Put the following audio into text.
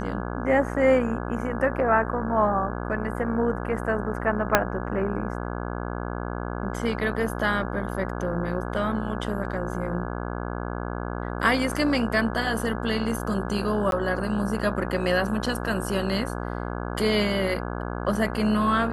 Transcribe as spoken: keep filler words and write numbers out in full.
canción. Ya sé, y, y siento que va como con ese mood que estás buscando para tu playlist. Sí, creo que está perfecto. Me gustaba mucho esa canción. Ay, es que me encanta hacer playlists contigo o hablar de música porque me das muchas canciones que, o sea, que no